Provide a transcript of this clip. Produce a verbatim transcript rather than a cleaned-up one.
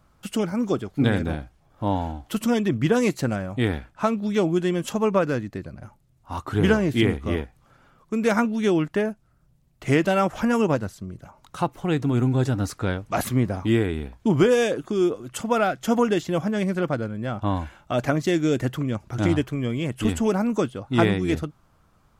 초청을 한 거죠. 국내로. 어. 초청했는데 밀항했잖아요. 예. 한국에 오게 되면 처벌받아야 되잖아요. 아, 그래요? 밀항했으니까. 예, 그런데 예. 한국에 올 때 대단한 환영을 받았습니다. 카퍼레이드 뭐 이런 거 하지 않았을까요? 맞습니다. 예, 예. 왜 그 처벌, 처벌 대신에 환영 행사를 받았느냐? 어. 아, 당시에 그 대통령, 박정희 어. 대통령이 초청을 예. 한 거죠. 예, 한국에 예.